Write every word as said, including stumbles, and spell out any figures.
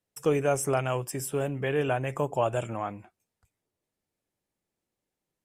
Oinarrizko idazlana utzi zuen bere laneko koadernoan.